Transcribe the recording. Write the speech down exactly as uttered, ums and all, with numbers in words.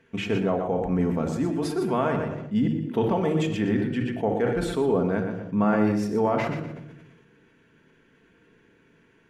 enxergar o copo meio vazio, você vai. E totalmente direito de, de qualquer pessoa, né? Mas eu acho